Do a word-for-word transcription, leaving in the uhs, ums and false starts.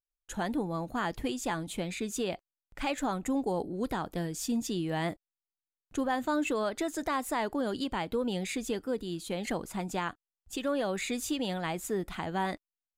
传统文化推向全世界，开创中国舞蹈的新纪元。主办方说，这次大赛共有一百多名世界各地选手参加，其中有十七名来自台湾。